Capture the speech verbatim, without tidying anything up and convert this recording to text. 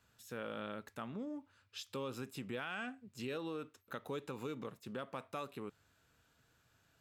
к тому, что за тебя делают какой-то выбор, тебя подталкивают.